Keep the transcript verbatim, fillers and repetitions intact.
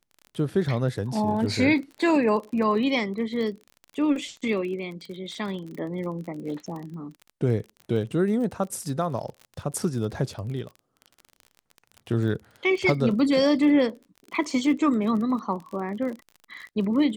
就非常的神奇。哦，就是、其实就有有一点就是就是有一点其实上瘾的那种感觉在哈。对对，就是因为它刺激大脑，它刺激的太强烈了。就是，但是你不觉得就是它其实就没有那么好喝啊？就是你不会